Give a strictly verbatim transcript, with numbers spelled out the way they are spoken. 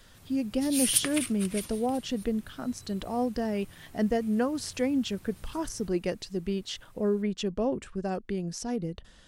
He again assured me that the watch had been constant all day, and that no stranger could possibly get to the beach or reach a boat without being sighted.